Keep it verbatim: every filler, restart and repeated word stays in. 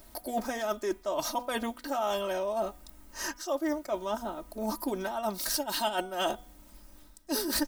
กูพยายามติดต่อเข้าไปทุกทางแล้วอ่ะเขาพิมพ์กลับมาหากูว่ากูน่ารำคาญอ่ะ